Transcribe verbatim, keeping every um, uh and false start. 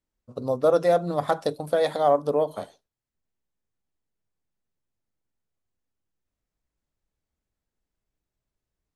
النضارة دي قبل ما حتى يكون في أي حاجة على أرض الواقع.